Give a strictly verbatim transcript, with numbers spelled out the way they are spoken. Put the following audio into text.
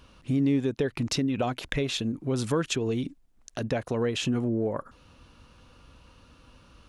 He knew that their continued occupation was virtually a declaration of war.